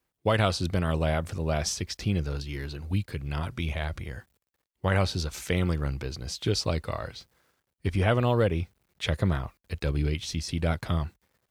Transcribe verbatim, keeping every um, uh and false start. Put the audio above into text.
White House has been our lab for the last sixteen of those years, and we could not be happier. White House is a family-run business, just like ours. If you haven't already, check them out at W H C C dot com.